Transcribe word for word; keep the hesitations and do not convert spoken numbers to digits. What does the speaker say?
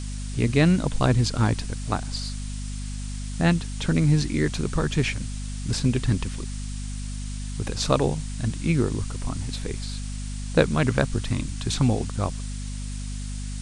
He again applied his eye to the glass, and, turning his ear to the partition, listened attentively, with a subtle and eager look upon his face that might have appertained to some old goblin.